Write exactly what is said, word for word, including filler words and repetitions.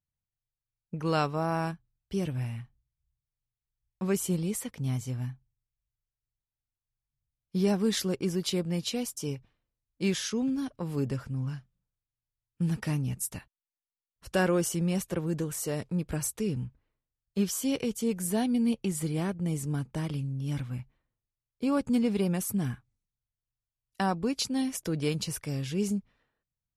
Глава первая. Василиса Князева. Я вышла из учебной части и шумно выдохнула. Наконец-то. Второй семестр выдался непростым, и все эти экзамены изрядно измотали нервы и отняли время сна. Обычная студенческая жизнь